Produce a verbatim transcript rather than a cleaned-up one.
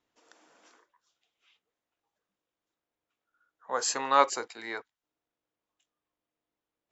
восемнадцать лет